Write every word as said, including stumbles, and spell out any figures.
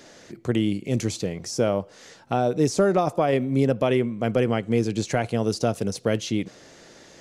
pretty interesting. So uh, they started off by me and a buddy, my buddy Mike Mazer, just tracking all this stuff in a spreadsheet.